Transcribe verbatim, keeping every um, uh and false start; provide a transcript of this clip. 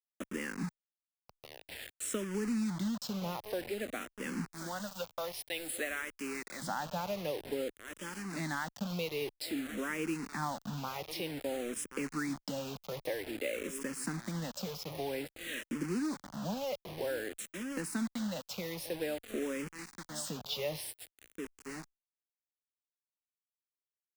them. So what do you do to not forget about them? One of the first things that I did is I got a notebook I got a, and I committed to writing out my ten goals every day for thirty days. That's something that Terry Savoy, what words? That's something that Terry Savelle Foy suggests